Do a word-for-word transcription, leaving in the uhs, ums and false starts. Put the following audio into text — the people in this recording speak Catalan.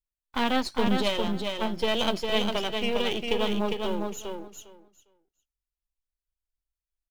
Ara es congela, el gel els trenca la fibra i queden molt tous.